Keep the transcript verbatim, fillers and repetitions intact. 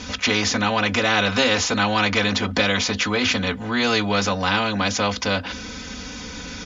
Jason, I want to get out of this and I want to get into a better situation. It really was allowing myself to